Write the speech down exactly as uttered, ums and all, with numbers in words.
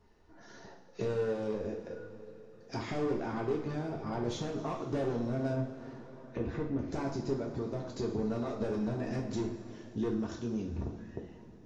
احاول اعالجها علشان اقدر ان انا الخدمه بتاعتي تبقى برودكتيف، وان انا اقدر ان انا ادي للمخدومين.